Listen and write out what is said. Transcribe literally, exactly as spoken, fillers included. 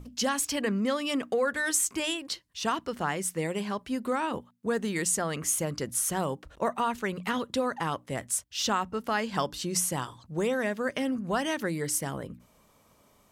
Just hit a million orders stage? Shopify's there to help you grow. Whether you're selling scented soap or offering outdoor outfits, Shopify helps you sell. Wherever and whatever you're selling.